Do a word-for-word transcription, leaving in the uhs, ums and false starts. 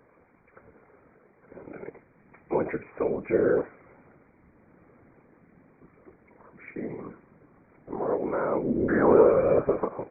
Winter Soldier, Machine, Marvel now.